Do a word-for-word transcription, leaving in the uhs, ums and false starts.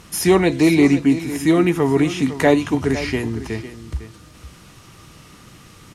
L'azione delle ripetizioni favorisce il carico crescente.